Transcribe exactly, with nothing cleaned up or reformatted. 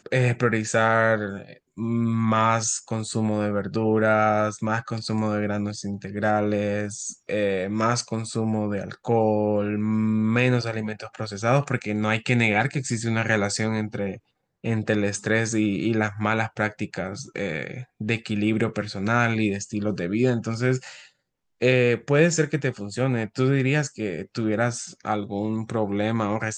eh, priorizar más consumo de verduras, más consumo de granos integrales, eh, más consumo de alcohol, menos alimentos procesados, porque no hay que negar que existe una relación entre, entre el estrés y, y las malas prácticas eh, de equilibrio personal y de estilos de vida. Entonces, eh, puede ser que te funcione. ¿Tú dirías que tuvieras algún problema o